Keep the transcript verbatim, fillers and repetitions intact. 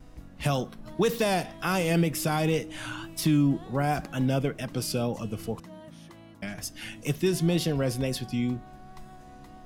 help. With that, I am excited to wrap another episode of the Forecast. If this mission resonates with you,